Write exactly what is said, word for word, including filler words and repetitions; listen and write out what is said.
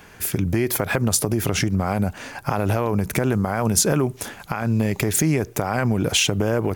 في البيت، فنحب نستضيف رشيد معانا على الهواء ونتكلم معاه ونسأله عن كيفية تعامل الشباب